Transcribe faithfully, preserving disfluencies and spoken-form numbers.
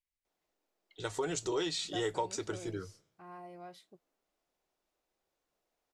Já foi nos dois? E Já aí, fui qual que você nos preferiu? dois. Ah, eu acho que